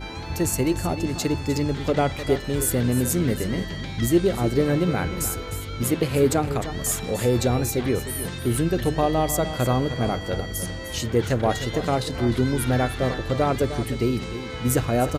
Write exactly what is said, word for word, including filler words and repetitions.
Seri katil içeriklerini bu kadar tüketmeyi sevmemizin nedeni bize bir adrenalin vermesi, bize bir heyecan katması. O heyecanı seviyoruz. Özünde toparlarsak karanlık meraklarımız, şiddete, vahşete karşı duyduğumuz meraklar o kadar da kötü değil. Bizi hayata